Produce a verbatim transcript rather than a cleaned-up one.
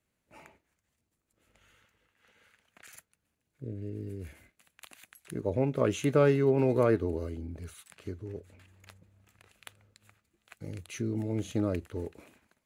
えー、っていうか本当は石台用のガイドがいいんですけど、えー、注文しないと